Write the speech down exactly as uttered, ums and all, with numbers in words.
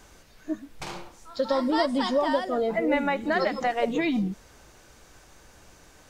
C'est ton but des joueurs de ton level. Mais maintenant, le terrain de jeu, il...